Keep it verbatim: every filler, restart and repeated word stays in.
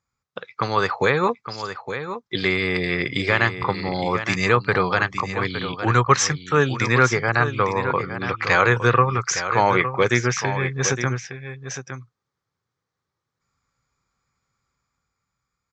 como de juego, como de juego, y, le, y ganan como y ganan dinero, como pero ganan dinero, como el pero ganan uno por ciento del dinero que ganan los, que ganan los creadores de Roblox. Creadores como bien cuático ese, ese, ese tema. Ese tema.